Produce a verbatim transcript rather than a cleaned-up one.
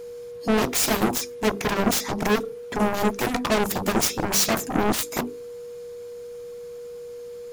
In exchange, the girls agreed to maintain confidence in sophomore step.